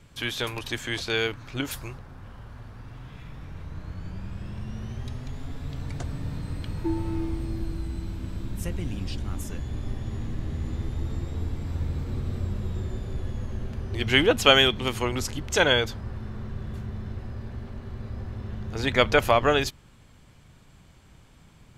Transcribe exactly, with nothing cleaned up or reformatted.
Süße muss die Füße lüften. Zeppelinstraße. Ich habe schon wieder zwei Minuten Verfolgung, das gibt's ja nicht. Also ich glaube, der Fahrplan ist